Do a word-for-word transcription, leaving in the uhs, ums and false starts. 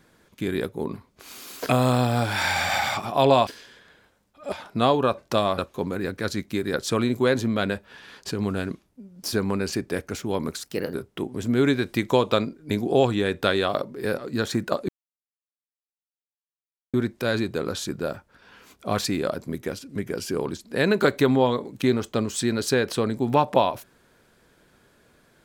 kirja kuin äh, Ala naurattaa, komedian käsikirja. Se oli niin kuin ensimmäinen semmoinen, semmoinen sitten ehkä suomeksi kirjoitettu. Me yritettiin koota niin kuin ohjeita ja, ja, ja sitten yrittää esitellä sitä asiaa, että mikä, mikä se olisi. Ennen kaikkea mua on kiinnostanut siinä se, että se on niin kuin vapaa.